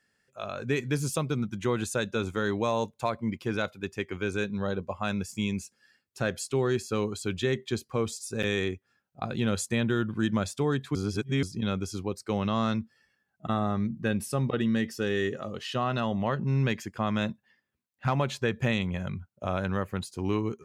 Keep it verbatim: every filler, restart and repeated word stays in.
Uh, they, this is something that the Georgia site does very well, talking to kids after they take a visit and write a behind the scenes type story. So, so Jake just posts a, uh, you know, standard read my story tweet. You know, this is what's going on. Um, then somebody makes a, uh, Sean L. Martin makes a comment, how much they paying him, uh, in reference to Louis,